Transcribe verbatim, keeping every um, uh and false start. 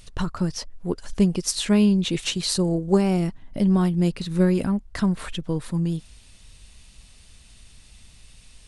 Puckett would think it strange if she saw where it might make it very uncomfortable for me.